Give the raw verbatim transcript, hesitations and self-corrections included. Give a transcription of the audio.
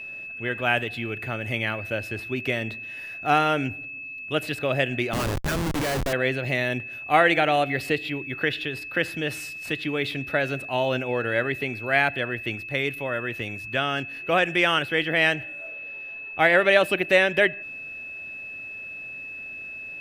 We are glad that you would come and hang out with us this weekend. Um, let's just go ahead and be honest. How many of you guys, by raise of hand, already got all of your situ- your Christmas situation presents all in order? Everything's wrapped, everything's paid for, everything's done. Go ahead and be honest. Raise your hand. All right, everybody else, look at them. They're